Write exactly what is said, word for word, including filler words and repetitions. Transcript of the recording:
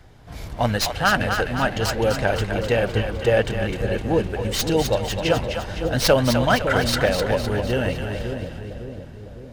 on this planet that might just work out if you dare to, dare to believe that it would, but you've still got to jump. And so on the micro scale, what we're doing